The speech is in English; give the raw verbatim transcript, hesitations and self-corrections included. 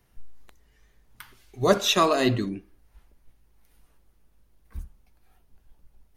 What shall I do?